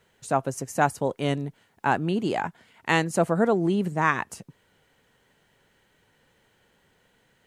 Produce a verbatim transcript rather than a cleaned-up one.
herself as successful in uh, media. And so for her to leave that